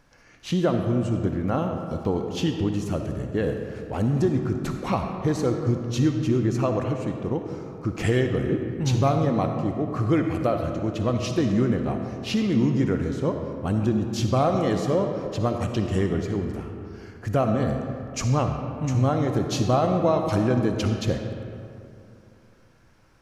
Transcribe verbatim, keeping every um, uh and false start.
시장 군수들이나 또 시도지사들에게 완전히 그 특화해서 그 지역 지역의 사업을 할 수 있도록 그 계획을 지방에 맡기고 그걸 받아가지고 지방시대위원회가 심의 의결을 해서 완전히 지방에서 지방발전 계획을 세웁니다. 그 다음에 중앙, 중앙에서 지방과 관련된 정책,